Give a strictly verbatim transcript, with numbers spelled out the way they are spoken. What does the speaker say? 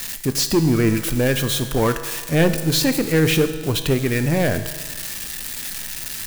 It stimulated financial support, and the second airship was taken in hand.